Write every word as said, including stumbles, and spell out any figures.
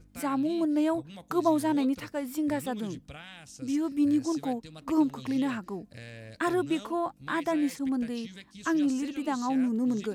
जामुं मोननायाव गोबाव जानायनि थाखाय जिंगा जादों। बियो बिनि गुनखौ गोहोम खोख्लैनो हागौ, आरो बेखौ आदारनि सोमोन्दै आंनि लिरबिदांआव नुनो मोनगोन।